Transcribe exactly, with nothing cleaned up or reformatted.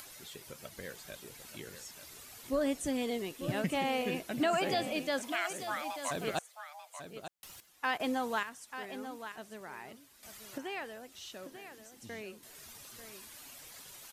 the shape of a bear's head with ears. Well, it's a hidden Mickey, okay? no, it does. It does. It does. It does. It's, uh, in the last room uh, in the last of the ride, because they are they're like show. They are. They're like it's very, very.